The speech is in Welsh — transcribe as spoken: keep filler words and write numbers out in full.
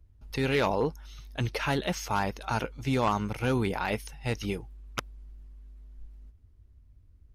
naturiol yn cael effaith ar fioamrywiaeth heddiw.